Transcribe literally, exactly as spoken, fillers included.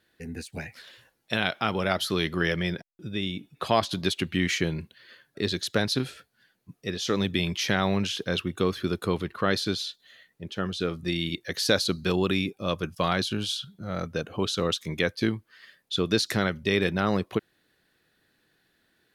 in this way. And I, I would absolutely agree. I mean, the cost of distribution is expensive. It is certainly being challenged as we go through the COVID crisis in terms of the accessibility of advisors uh, that wholesalers can get to. So this kind of data not only puts